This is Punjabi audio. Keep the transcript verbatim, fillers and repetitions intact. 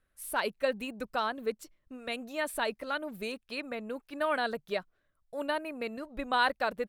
ਸਾਈਕਲ ਦੀ ਦੁਕਾਨ ਵਿੱਚ ਮਹਿੰਗੀਆਂ ਸਾਈਕਲਾਂ ਨੂੰ ਵੇਖ ਕੇ ਮੈਨੂੰ ਘਿਣਾਉਣਾ ਲੱਗਿਆ। ਉਨ੍ਹਾਂ ਨੇ ਮੈਨੂੰ ਬਿਮਾਰ ਕਰ ਦਿੱਤਾ।